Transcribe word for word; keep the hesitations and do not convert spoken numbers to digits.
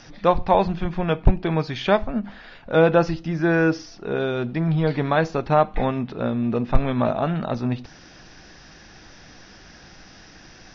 Doch eintausendfünfhundert Punkte muss ich schaffen, äh, dass ich dieses äh, Ding hier gemeistert habe. Und ähm, dann fangen wir mal an. Also nicht...